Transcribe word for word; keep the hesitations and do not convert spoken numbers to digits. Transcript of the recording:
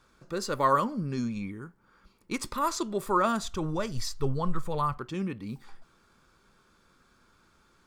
of our own new year, it's possible for us to waste the wonderful opportunity